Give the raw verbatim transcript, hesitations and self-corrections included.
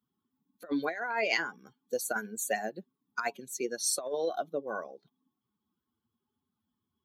From where I am, the sun said, I can see the soul of the world.